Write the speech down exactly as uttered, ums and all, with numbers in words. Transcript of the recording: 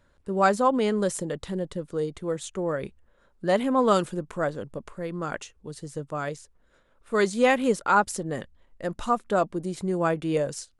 The wise old man listened attentively to her story. "Let him alone for the present, but pray much," was his advice, "for as yet he is obstinate and puffed up with these new ideas.